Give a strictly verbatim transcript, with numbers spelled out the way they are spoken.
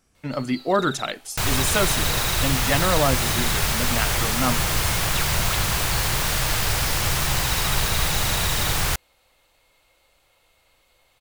of the order types is associative and generalizes the addition of natural numbers.